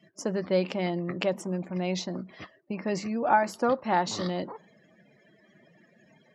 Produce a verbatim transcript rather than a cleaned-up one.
so that they can get some information, because you are so passionate